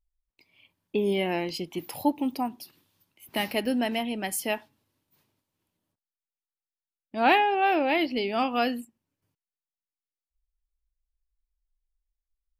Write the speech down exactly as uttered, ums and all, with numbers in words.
Et euh, j'étais trop contente. C'était un cadeau de ma mère et ma sœur. Ouais, ouais, ouais, je l'ai eu en rose.